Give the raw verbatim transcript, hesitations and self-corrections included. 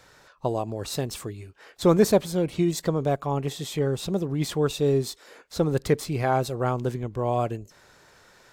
a lot more sense for you. So in this episode, Hugh's coming back on just to share some of the resources, some of the tips he has around living abroad, and